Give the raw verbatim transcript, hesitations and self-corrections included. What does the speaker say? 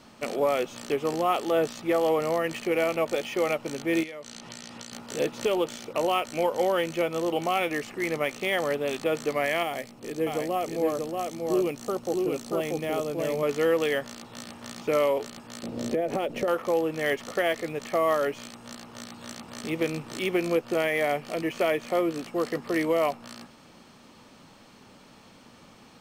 it was. There's a lot less yellow and orange to it. I don't know if that's showing up in the video. It still looks a lot more orange on the little monitor screen of my camera than it does to my eye. There's a lot more, a lot more blue and purple blue to the plane now than there was earlier. So that hot charcoal in there is cracking the tars. Even even with my uh, undersized hose, it's working pretty well.